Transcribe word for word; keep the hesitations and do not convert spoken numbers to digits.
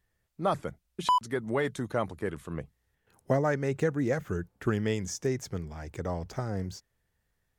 Nothing. This shit's getting way too complicated for me. While I make every effort to remain statesmanlike at all times,